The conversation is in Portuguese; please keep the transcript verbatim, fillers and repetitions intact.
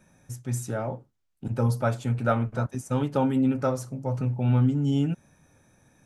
especial. Então os pais tinham que dar muita atenção. Então o menino estava se comportando como uma menina